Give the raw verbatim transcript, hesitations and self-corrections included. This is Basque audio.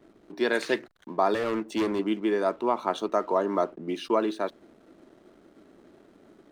Gutierrezek baleontzien ibilbide datua jasotako hainbat bisualizazio